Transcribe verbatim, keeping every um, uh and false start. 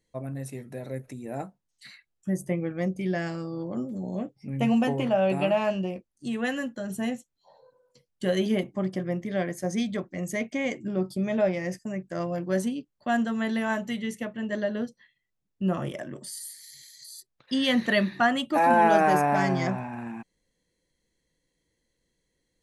Vamos a decir derretida, Pues tengo el ventilador, ¿no? no Tengo un ventilador importa. grande. Y bueno, entonces yo dije, ¿por qué el ventilador es así? Yo pensé que Loki me lo había desconectado o algo así. Cuando me levanto y yo es que aprender la luz, no había luz. Y entré en pánico como los de España. Ah,